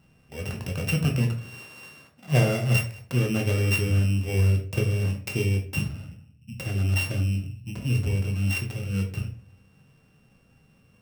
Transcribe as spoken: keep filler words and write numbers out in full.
voltak a csapatok. Ezt megelőzően volt két kellemesen és boldogan sikerült